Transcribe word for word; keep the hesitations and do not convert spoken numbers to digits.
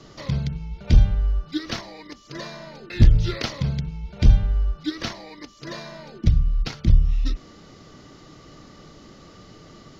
Get on the floor. Get on the floor.